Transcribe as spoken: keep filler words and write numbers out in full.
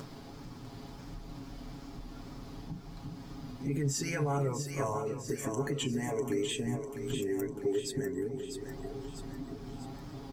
You can see a lot of, uh, if you look at your navigation, your reports menu,